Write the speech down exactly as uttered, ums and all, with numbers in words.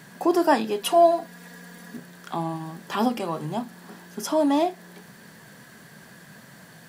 코드가 이게 총 어, 다섯 개거든요. 그래서 처음에